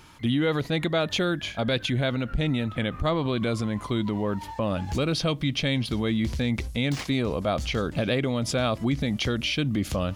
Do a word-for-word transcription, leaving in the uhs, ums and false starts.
Do you ever think about church? I bet you have an opinion, and it probably doesn't include the word fun. Let us help you change the way you think and feel about church. At eight oh one South, we think church should be fun.